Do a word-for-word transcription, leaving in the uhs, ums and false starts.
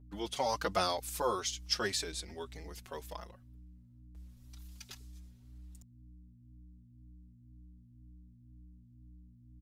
We'll talk about first traces and working with Profiler.